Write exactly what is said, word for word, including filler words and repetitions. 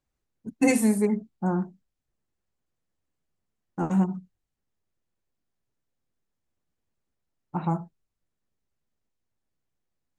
Sí, sí, sí. Ah, ajá, ajá.